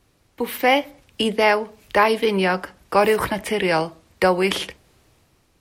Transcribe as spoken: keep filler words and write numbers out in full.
Bwffe, iddew, dau finiog, goruwch naturiol, dowyllt.